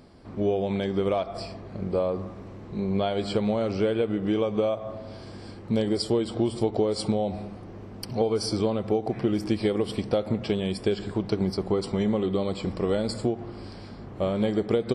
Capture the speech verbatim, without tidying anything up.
u ovom negde vrati. Da najveća moja želja bi bila da negde svoje iskustvo koje smo ove sezone pokupili iz tih evropskih takmičenja, iz teških utakmica koje smo imali u domaćem prvenstvu, negde pretočimo